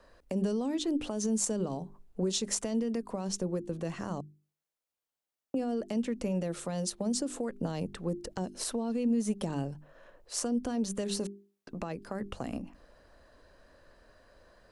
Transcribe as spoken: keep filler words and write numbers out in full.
In the large and pleasant salon, which extended across the width of the house, Rossignol entertained their friends once a fortnight with a soirée musicale, sometimes their by card playing.